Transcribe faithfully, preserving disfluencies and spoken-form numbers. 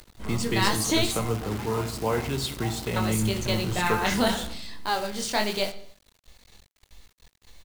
These spaces are some of the world's largest freestanding. Oh, my skin's getting bad. um, I'm just trying to get